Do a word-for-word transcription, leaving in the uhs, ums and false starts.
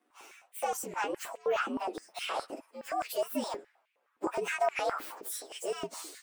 算是蛮突然的离开的。所以我觉得这也我跟他都蛮有福气的，就是